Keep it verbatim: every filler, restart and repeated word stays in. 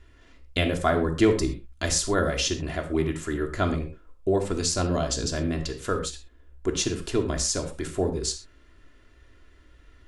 And if I were guilty, I swear I shouldn't have waited for your coming, or for the sunrise as I meant at first, but should have killed myself before this.